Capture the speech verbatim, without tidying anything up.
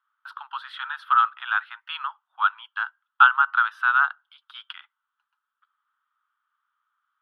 Las composiciones fueron El Argentino, Juanita, Alma Atravesada y Quique.